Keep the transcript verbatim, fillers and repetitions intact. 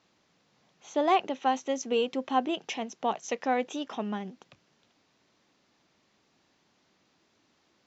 Select The fastest Way to Public Transport Security Command